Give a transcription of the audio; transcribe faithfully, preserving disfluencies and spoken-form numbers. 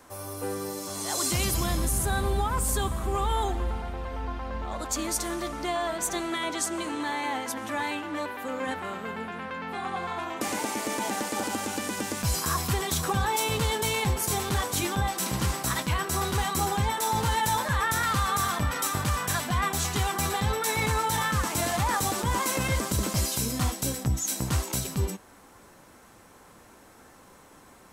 There were days when the sun was so cruel, all the tears turned to dust, and I just knew my eyes were drying up forever. I finished crying in the instant that you left, and I can't remember when or when or how. And I vanished every memory you and I had ever made. Touch me like this, and you